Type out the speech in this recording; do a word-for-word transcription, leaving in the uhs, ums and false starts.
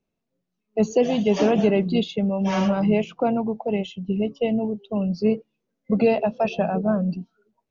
ese bigeze bagira ibyishimo umuntu aheshwa no gukoresha igihe cye n'ubutunzi bwe afasha abandi?